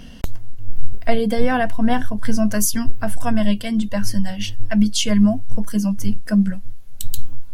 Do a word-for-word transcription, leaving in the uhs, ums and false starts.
Elle est d'ailleurs la première représentation afro-américaine du personnage, habituellement représenté comme blanc.